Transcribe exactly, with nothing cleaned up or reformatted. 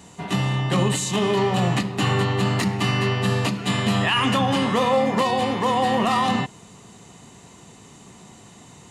Go slow. I'm gonna roll, roll, roll on.